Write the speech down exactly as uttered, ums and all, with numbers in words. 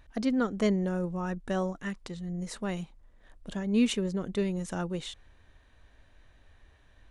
I did not then know why Belle acted in this way, but I knew she was not doing as I wished.